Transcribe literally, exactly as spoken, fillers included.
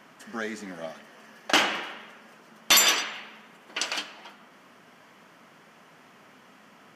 brazing rod.